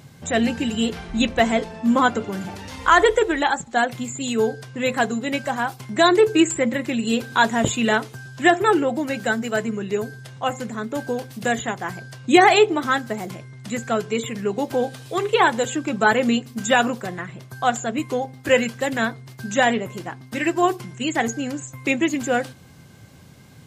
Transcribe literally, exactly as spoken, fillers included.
चलने के लिए ये पहल महत्वपूर्ण है। आदित्य बिरला अस्पताल की सीईओ रेखा दुबे ने कहा, गांधी पीस सेंटर के लिए आधारशिला रखना लोगों में गांधीवादी मूल्यों और सिद्धांतों को दर्शाता है। यह एक महान पहल है जिसका उद्देश्य लोगों को उनके आदर्शों के बारे में जागरूक करना है और सभी को प्रेरित करना जारी रखेगा। Bureau report, V news, Pimpri Chinchwad.